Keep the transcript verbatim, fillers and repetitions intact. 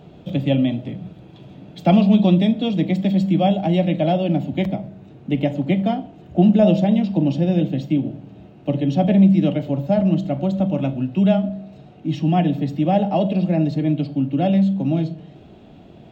especialmente. Estamos muy contentos de que este festival haya recalado en Azuqueca, de que Azuqueca cumpla dos años como sede del festivo, porque nos ha permitido reforzar nuestra apuesta por la cultura y sumar el festival a otros grandes eventos culturales como es